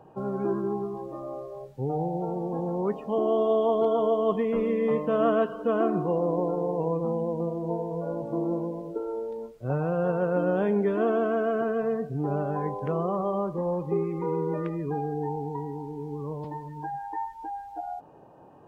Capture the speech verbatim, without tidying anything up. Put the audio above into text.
Hogyha vétettem valaha, engedd meg, drága viola.